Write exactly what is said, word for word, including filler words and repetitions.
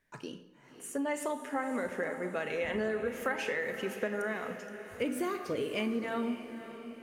Hockey. It's a nice little primer for everybody and a refresher if you've been around. Exactly. And you know,